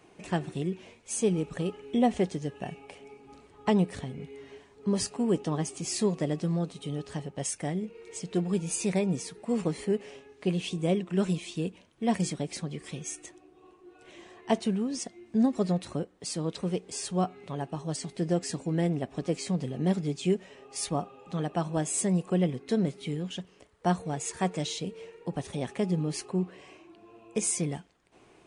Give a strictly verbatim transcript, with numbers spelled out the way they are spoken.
quatre avril, célébrer la fête de Pâques. En Ukraine, Moscou étant resté sourde à la demande d'une trêve pascale, c'est au bruit des sirènes et sous couvre-feu que les fidèles glorifiaient la résurrection du Christ. À Toulouse, nombre d'entre eux se retrouvaient soit dans la paroisse orthodoxe roumaine La Protection de la Mère de Dieu, soit dans la paroisse Saint-Nicolas le Thaumaturge, paroisse rattachée au patriarcat de Moscou. Et c'est là